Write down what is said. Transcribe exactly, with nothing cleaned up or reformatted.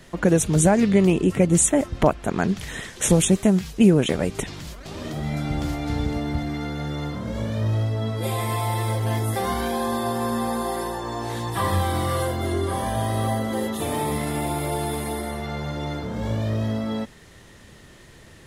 Kada smo zaljubljeni i kad je sve potaman. Slušajte i uživajte.